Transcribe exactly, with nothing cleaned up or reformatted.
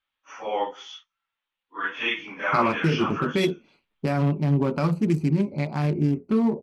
folks were taking down Kalau their sih gitu. Tapi yang yang gue tahu sih di sini A I itu